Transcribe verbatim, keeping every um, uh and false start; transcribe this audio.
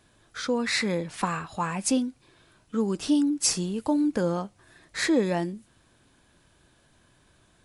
说是法华经，汝听其功德，是人